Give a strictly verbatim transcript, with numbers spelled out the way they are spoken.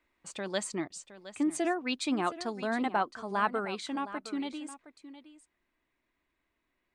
Listeners, consider reaching out to learn about collaboration opportunities